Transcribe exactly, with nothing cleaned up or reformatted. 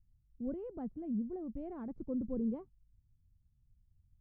ஒரே பஸ்ல இவ்வளவு பேரை அடைச்சு கொண்டு போறீங்க?